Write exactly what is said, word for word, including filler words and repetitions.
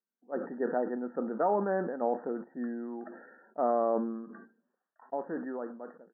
like to get back into some development and also to um, also do like much better